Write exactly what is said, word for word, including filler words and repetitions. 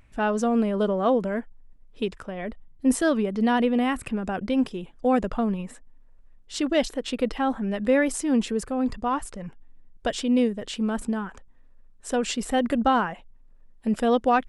If I was only a little older," he declared, and Sylvia did not even ask him about Dinky or the ponies. She wished that she could tell him that very soon she was going to Boston, but she knew that she must not. So she said good-bye, and Philip walked